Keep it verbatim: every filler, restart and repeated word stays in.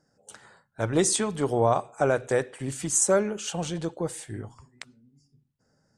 La blessure du roi à la tête lui fit seule changer de coiffure.